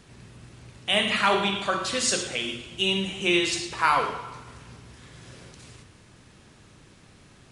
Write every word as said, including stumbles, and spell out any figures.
and how we participate in his power.